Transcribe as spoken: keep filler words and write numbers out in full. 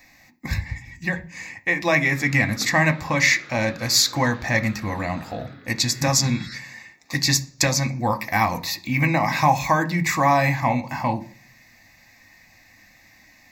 You're it like it's again. It's trying to push a, a square peg into a round hole. It just doesn't. It just doesn't work out. Even though how hard you try, how how